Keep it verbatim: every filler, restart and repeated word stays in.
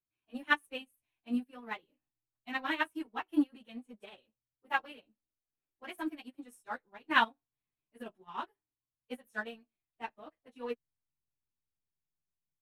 and you have space and you feel ready. And I want to ask you, what can you begin today without waiting? What is something that you can just start right now? Is it a blog? Is it starting that book that you always